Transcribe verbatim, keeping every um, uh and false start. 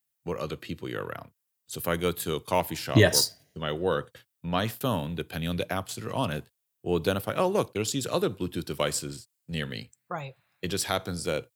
what other people you're around. So if I go to a coffee shop yes. or to my work, my phone, depending on the apps that are on it, will identify, oh, look, there's these other Bluetooth devices near me. Right. It just happens that